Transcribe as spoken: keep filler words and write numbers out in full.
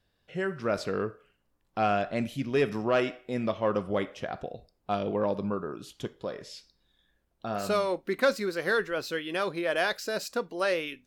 hairdresser, uh, and he lived right in the heart of Whitechapel, uh, where all the murders took place. Um, so, because he was a hairdresser, you know, he had access to blades.